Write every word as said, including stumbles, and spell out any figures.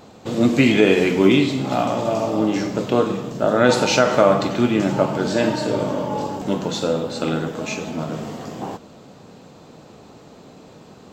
Un pic de egoism la, la unii jucători, dar în rest, așa ca atitudine, ca prezență, nu pot să, să le reproșez mare lucru.